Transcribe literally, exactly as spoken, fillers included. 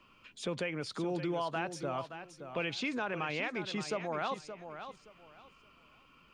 still taking her to school, do all that stuff. But if she's not in Miami, she's somewhere else.